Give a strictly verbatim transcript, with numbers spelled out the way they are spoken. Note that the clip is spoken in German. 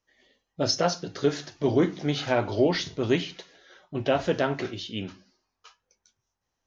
Was das betrifft, beruhigt mich Herr Groschs Bericht, und dafür danke ich ihm.